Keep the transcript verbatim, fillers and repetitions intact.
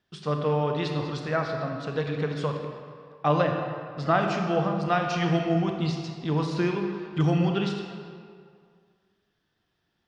то дійсно християнство там це декілька відсотків. Але, знаючи Бога, знаючи Його могутність, Його силу, Його мудрість,